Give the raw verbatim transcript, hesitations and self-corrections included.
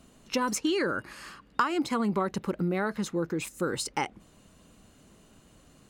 jobs here. I am telling Bart to put America's workers first at